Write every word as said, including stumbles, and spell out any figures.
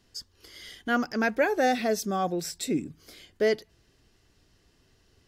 Now, my brother has marbles too, but